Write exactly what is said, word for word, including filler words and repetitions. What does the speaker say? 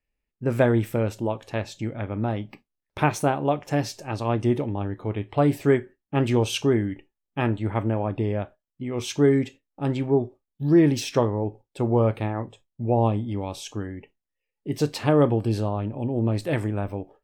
the very first luck test you ever make. Pass that luck test, as I did on my recorded playthrough, and you're screwed, and you have no idea you're screwed, and you will really struggle to work out why you are screwed. It's a terrible design on almost every level,